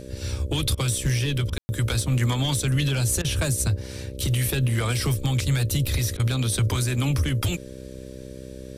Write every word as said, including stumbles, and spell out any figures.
Autre sujet de préoccupation du moment, celui de la sécheresse, qui du fait du réchauffement climatique risque bien de se poser non plus ponctuellement